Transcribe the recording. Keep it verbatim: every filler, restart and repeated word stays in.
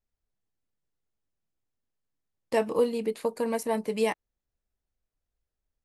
طب قولي، بتفكر مثلا تبيع؟